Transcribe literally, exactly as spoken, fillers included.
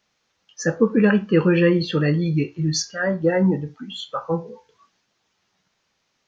Sa popularité rejaillit sur la ligue et le Sky gagne de plus par rencontre.